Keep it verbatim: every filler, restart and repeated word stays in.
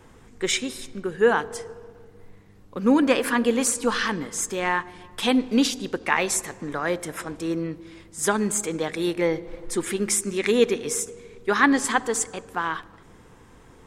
Geschichten gehört. Und nun der Evangelist Johannes, der kennt nicht die begeisterten Leute, von denen sonst in der Regel zu Pfingsten die Rede ist. Johannes hat es etwa